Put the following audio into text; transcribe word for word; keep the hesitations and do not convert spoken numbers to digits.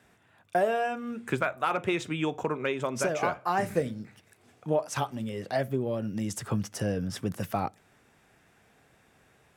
Because um, that, that appears to be your current raison d'etre. So I, I think what's happening is everyone needs to come to terms with the fact